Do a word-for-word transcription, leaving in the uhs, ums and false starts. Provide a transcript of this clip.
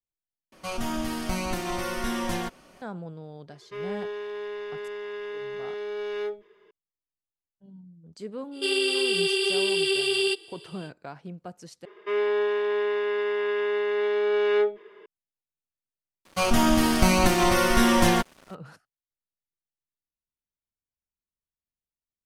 なものだしね。うん、自分にしちゃおうみたいなことが頻発して。うん